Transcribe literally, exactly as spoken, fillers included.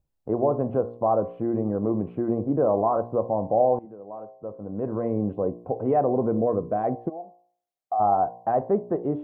it wasn't just spot-up shooting or movement shooting. He did a lot of stuff on ball. He did a lot of stuff in the mid-range. Like, he had a little bit more of a bag to him. Uh, I think the issue